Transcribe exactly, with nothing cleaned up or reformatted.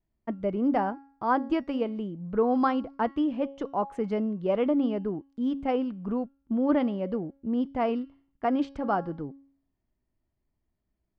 ಆದ್ದರಿಂದ ಆದ್ಯತೆಯಲ್ಲಿ ಬ್ರೋಮೈಡ್ ಅತಿ ಹೆಚ್ಚು ಆಕ್ಸಿಜನ್, ಎರಡನೆಯದು ಈಥೈಲ್ ಗ್ರೂಪ್, ಮೂರನೆಯದು ಮೀಥೈಲ್ ಕನಿಷ್ಠವಾದುದು.